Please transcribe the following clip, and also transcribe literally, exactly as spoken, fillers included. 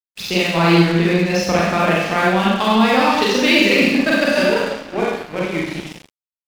understand why you were doing this, but I thought I'd try one. Oh my gosh, it's amazing. So what, what do you teach